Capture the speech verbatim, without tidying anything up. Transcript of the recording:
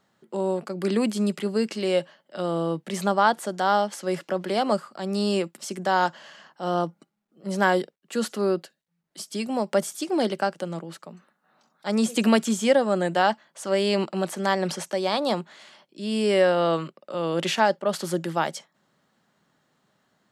Э, как бы люди не привыкли э, признаваться, да, в своих проблемах. Они всегда, э, не знаю, чувствуют стигму, подстигма или как это на русском? Они стигматизированы, да, своим эмоциональным состоянием и э, э, решают просто забивать.